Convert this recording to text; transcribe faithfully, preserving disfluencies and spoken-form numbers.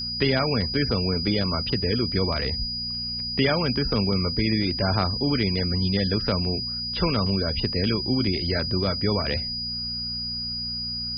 တရားဝင်သွေးဆောင်ခွင့်ပေးရမှာဖြစ်တယ်လို့ပြောပါတယ်။တရားဝင်သွေးဆောင်ခွင့်မပေးသေးဒါဟာဥပဒေနဲ့မညီတဲ့လှုပ်ဆောင်မှုချုပ်နှောင်မှုသာဖြစ်တယ်လို့ဥပဒေအရသူကပြောပါတယ်။